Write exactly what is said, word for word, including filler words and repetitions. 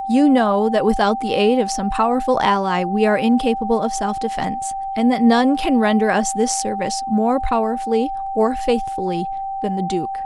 You know that without the aid of some powerful ally we are incapable of self-defense, and that none can render us this service more powerfully or faithfully than the Duke.